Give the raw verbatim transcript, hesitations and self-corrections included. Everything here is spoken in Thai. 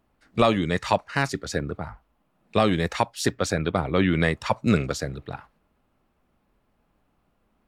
เราอยู่ในท็อป ห้าสิบเปอร์เซ็นต์ หรือเปล่าเราอยู่ในท็อป สิบเปอร์เซ็นต์ หรือเปล่าเราอยู่ในท็อป หนึ่งเปอร์เซ็นต์ หรือเปล่า